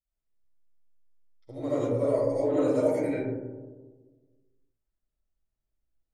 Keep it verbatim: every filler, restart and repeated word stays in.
هم اللي طلعوا هم اللي طلعوا فين.